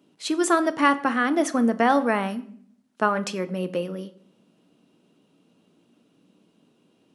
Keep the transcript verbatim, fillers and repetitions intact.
She was on the path behind us when the bell rang, volunteered May Bailey.